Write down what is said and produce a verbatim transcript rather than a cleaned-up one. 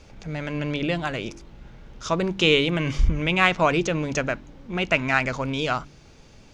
ทำไมมันมันมีเรื่องอะไรอีกเขาเป็นเกย์ที่มันมันไม่ง่ายพอที่จะมึงจะแบบไม่แต่งงานกับคนนี้เหรอ